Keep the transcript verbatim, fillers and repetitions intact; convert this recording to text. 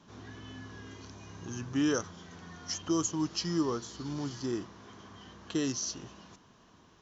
сбер что случилось с музей кейси